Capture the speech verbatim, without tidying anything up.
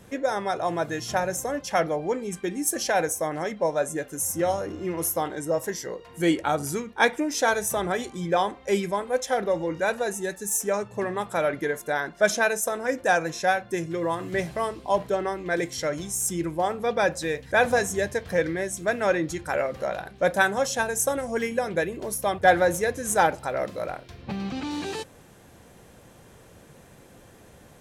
به عمل آمده شهرستان چرداول نیز به لیست شهرستان‌های با وضعیت سیاه این استان اضافه شد. وی افزود اکنون شهرستان‌های ایلام، ایوان و چرداول در وضعیت سیاه کرونا قرار گرفتند و شهرستان‌های دردشهر، دهلوران، مهران، آبدانان، ملکشاهی، سیروان و بدره در وضعیت قرمز و نارنجی قرار دارند و تنها شهرستان هلیلان در این استان در وضعیت زرد قرار دارد.